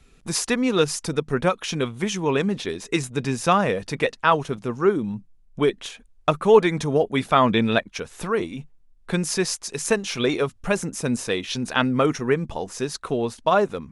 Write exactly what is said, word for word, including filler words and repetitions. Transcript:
The stimulus to the production of visual images is the desire to get out of the room, which, according to what we found in Lecture three, consists essentially of present sensations and motor impulses caused by them.